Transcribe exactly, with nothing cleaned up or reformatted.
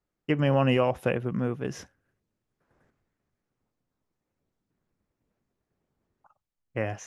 Give me one of your favorite movies. Yes.